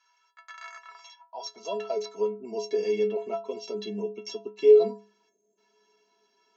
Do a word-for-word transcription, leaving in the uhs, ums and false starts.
Aus Gesundheitsgründen musste er jedoch nach Konstantinopel zurückkehren.